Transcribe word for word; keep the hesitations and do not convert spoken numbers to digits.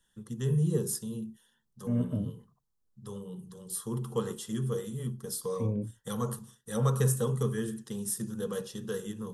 epidemia, assim, de Uh-uh. um, de um, de um surto coletivo aí, o pessoal. Sim. É uma, é uma questão que eu vejo que tem sido debatida aí